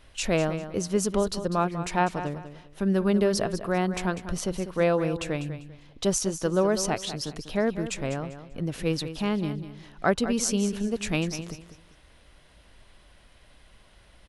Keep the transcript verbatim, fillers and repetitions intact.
trail is visible to the modern traveler from the windows of a Grand Trunk Pacific Railway train, just as the lower sections of the Caribou Trail in the Fraser Canyon are to be seen from the trains of the